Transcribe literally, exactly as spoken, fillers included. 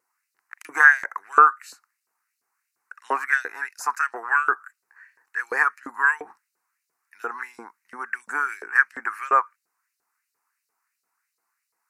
you got works, as long as you got any, some type of work that will help you grow, you know what I mean, you would do good, help you develop